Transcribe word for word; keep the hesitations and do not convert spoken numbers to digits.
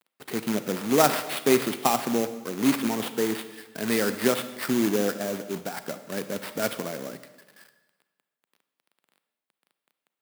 taking up as less space as possible, or least amount of space, and they are just truly there as a backup, right? That's, that's what I like.